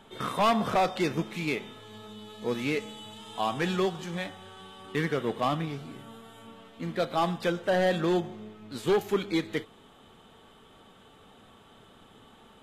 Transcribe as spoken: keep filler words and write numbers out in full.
खाम खा के रुकिए। और ये आमिल लोग जो हैं इनका तो काम ही यही है, इनका काम चलता है लोग ज़ोफुल इत्तिक़ा